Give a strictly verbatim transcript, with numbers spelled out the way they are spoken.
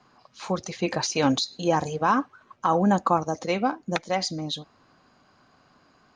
fortificacions i arribar a un acord de treva de tres mesos.